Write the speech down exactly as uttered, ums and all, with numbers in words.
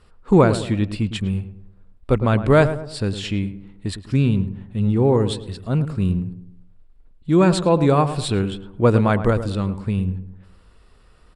Who asked you to teach me? But my breath, says she, is clean, and yours is unclean. You ask all the officers whether my breath is unclean.